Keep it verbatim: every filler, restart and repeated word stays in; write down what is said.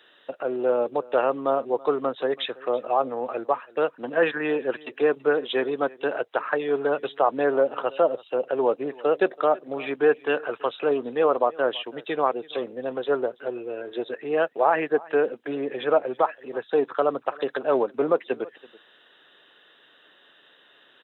المتهم وكل من سيكشف عنه البحث من أجل ارتكاب جريمة التحيل باستعمال خصائص الوظيفة طبق موجبات الفصلين مئة وأربعة عشر و مئتين وواحد وتسعين من المجلة الجزائية، وعهدت بإجراء البحث إلى السيد قلم التحقيق الأول بالمكتب